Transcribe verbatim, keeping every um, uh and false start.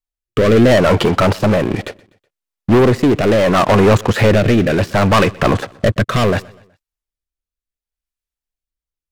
Tuo oli Leenankin kanssa mennyt. Juuri siitä Leena oli joskus heidän riidellessään valittanut, että Kalle